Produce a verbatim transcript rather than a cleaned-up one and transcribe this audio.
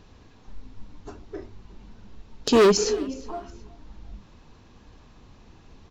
кейс